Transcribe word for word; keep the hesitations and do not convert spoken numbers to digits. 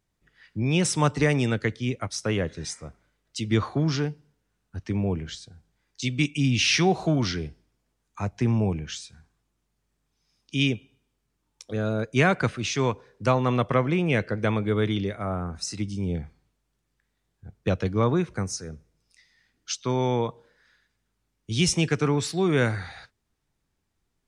Несмотря ни на какие обстоятельства. Тебе хуже, а ты молишься. Тебе и еще хуже, а ты молишься. И э, Иаков еще дал нам направление, когда мы говорили о, в середине пятой главы, в конце, что есть некоторые условия,